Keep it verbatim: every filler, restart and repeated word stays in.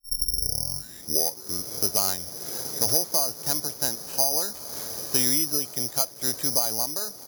design. The hole saw is ten percent taller, so you easily can cut through two by lumber.